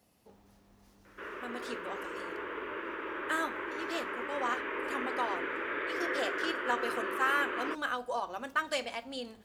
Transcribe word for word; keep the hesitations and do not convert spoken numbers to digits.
มันมาถีบล้อกับเพจอ้าวนี่เพจกูปะวะกูทำมาก่อนนี่คือเพจที่เราเป็นคนสร้างแล้วมึงมาเอากูออกแล้วมันตั้งตัวเองเป็นแอดมิน